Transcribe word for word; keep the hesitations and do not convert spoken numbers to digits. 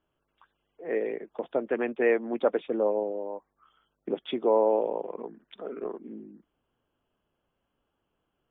eh, constantemente, muchas veces los, los chicos